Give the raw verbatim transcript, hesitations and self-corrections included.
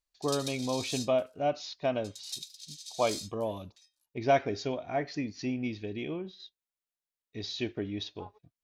squirming motion, but that's kind of quite broad. Exactly. So actually seeing these videos is super useful.